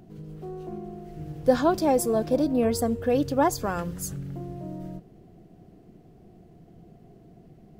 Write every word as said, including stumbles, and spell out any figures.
The hotel is located near some great restaurants.